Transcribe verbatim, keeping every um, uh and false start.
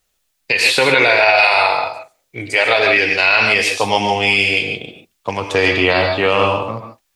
Es sobre la guerra de Vietnam y es como muy, ¿cómo te diría yo?